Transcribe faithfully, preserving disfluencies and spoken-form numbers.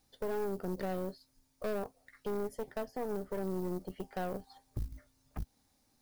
fueron encontrados, o, en ese caso, no fueron identificados.